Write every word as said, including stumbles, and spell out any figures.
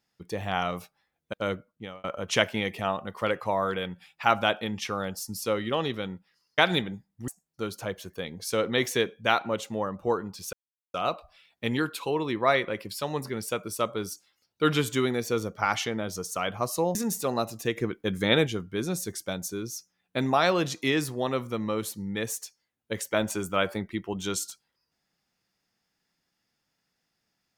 to have a, you know, a checking account and a credit card and have that insurance. And so you don't even, I didn't even read those types of things. So it makes it that much more important to set this up. And you're totally right. Like if someone's going to set this up as they're just doing this as a passion, as a side hustle, reason still not to take advantage of business expenses. And mileage is one of the most missed expenses that I think people just